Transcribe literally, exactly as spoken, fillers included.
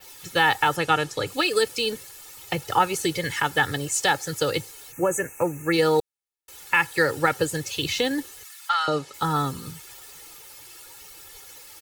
that as I got into like weightlifting, I obviously didn't have that many steps. And so it wasn't a real accurate representation of, um,